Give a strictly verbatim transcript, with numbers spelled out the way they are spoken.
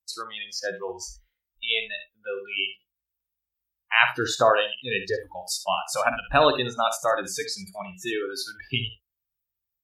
remaining schedules in the league after starting in a difficult spot. So had the Pelicans not started six and twenty-two, this would be